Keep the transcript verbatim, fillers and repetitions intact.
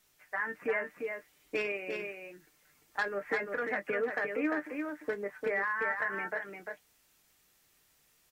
estancias, eh, a los centros aquí educativos, pues les queda también, también